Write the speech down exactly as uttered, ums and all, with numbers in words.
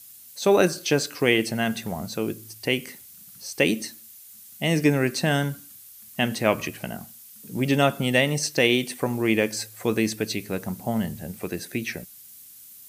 So let's just create an empty one. So it take state and it's going to return empty object for now. We do not need any state from Redux for this particular component and for this feature.